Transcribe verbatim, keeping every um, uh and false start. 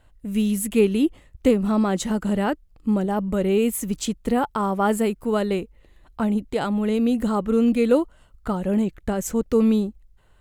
वीज गेली तेव्हा माझ्या घरात मला बरेच विचित्र आवाज ऐकू आले आणि त्यामुळे मी घाबरून गेलो कारण एकटाच होतो मी.